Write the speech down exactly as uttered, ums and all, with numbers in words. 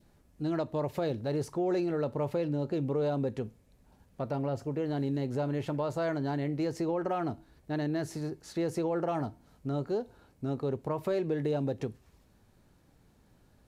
നിങ്ങളുടെ profile, that ഈ സ്കൂളിങ്ങിലുള്ള profile നിങ്ങൾക്ക് ഇമ്പ്രൂവ് ചെയ്യാൻ പറ്റും. പത്താം ക്ലാസ് കുട്ടികൾ ഞാൻ ഇന്ന എക്സാമിനേഷൻ പാസ്സായാണ്, ഞാൻ എൻ ടി എസ് സി ഹോൾഡറാണ്, ഞാൻ N S C S C ഹോൾഡറാണ്. നിങ്ങൾക്ക് നിങ്ങൾക്ക് ഒരു പ്രൊഫൈൽ ബിൽഡ് ചെയ്യാൻ പറ്റും.